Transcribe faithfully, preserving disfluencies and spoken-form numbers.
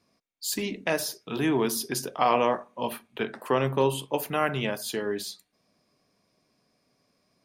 C S Lewis is the author of the Chronicles of Narnia series.